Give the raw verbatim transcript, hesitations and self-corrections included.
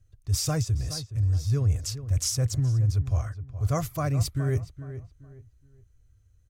decisiveness, and resilience that sets Marines apart. With our fighting spirit,